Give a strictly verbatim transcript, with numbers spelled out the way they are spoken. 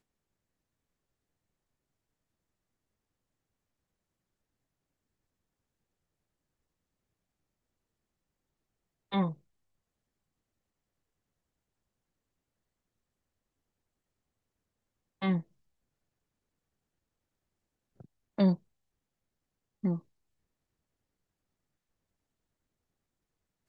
응. 응. 응. 응.